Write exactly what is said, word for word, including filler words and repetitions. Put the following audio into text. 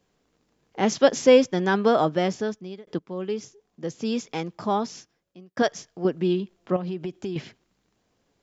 experts says the number of vessels needed to police the seas and costs incurred would be prohibitive